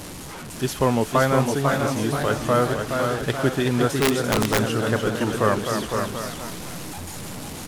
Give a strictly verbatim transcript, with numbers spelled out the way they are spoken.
This form of financing is used by private equity investors and venture capital firms.